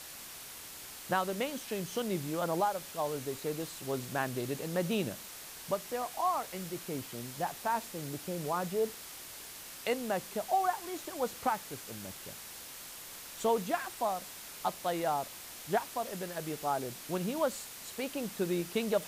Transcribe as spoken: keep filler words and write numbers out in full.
Now, the mainstream Sunni view, and a lot of scholars, they say this was mandated in Medina. But there are indications that fasting became wajib in Mecca, or at least it was practiced in Mecca. So Ja'far al-Tayyar, Ja'far ibn Abi Talib, when he was speaking to the king of